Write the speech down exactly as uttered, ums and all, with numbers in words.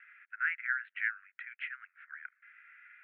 The night air is generally too chilling for you.